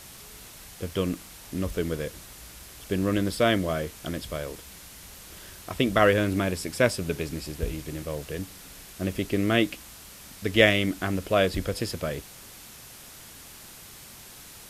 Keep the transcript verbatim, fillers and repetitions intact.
They've done nothing with it. It's been running the same way and it's failed. I think Barry Hearn's made a success of the businesses that he's been involved in, and if he can make the game and the players who participate